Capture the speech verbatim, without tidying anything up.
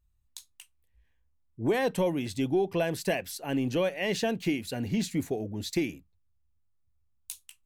Where tourists dey go climb steps and enjoy ancient caves and history for Ogun State.